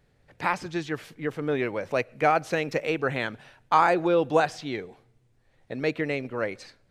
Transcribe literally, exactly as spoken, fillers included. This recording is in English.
Passages you're, you're familiar with, like God saying to Abraham, I will bless you and make your name great.